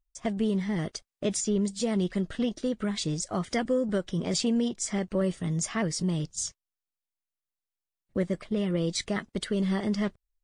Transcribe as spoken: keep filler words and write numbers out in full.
have been hurt. It seems Jenny completely brushes off double booking as she meets her boyfriend's housemates. With a clear age gap between her and her